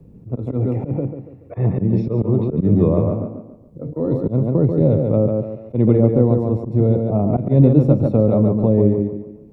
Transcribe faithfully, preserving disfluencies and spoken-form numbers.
That was really good. Man, thank you so much. That means a lot. Of course, man. Of course, yeah. If, uh, if anybody out there wants to listen to it, um, at the end of this episode, I'm going to play